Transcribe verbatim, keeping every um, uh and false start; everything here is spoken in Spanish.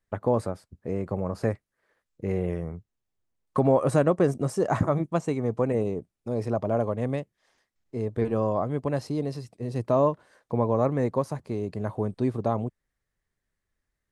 otras cosas, eh, como no sé. eh, Como, o sea, no, pens- no sé, a mí pasa que me pone, no voy a decir la palabra con M, eh, pero a mí me pone así en ese, en ese estado, como acordarme de cosas que, que en la juventud disfrutaba mucho.